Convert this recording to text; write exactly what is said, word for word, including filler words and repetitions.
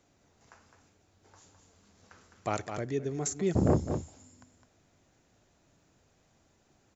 парк победы в москве